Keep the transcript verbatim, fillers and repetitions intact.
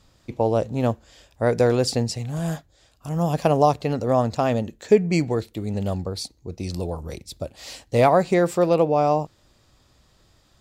people that, you know, are out there listening saying, ah, I don't know, I kind of locked in at the wrong time, and it could be worth doing the numbers with these lower rates, but they are here for a little while.